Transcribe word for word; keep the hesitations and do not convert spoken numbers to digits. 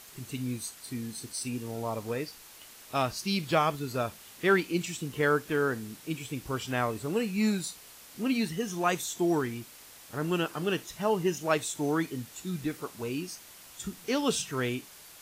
continues to succeed in a lot of ways. Uh, Steve Jobs is a very interesting character and interesting personality. So I'm going to use I'm going to use his life story, and I'm going to I'm going to tell his life story in two different ways to illustrate